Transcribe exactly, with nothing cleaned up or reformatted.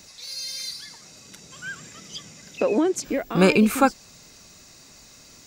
Mais une fois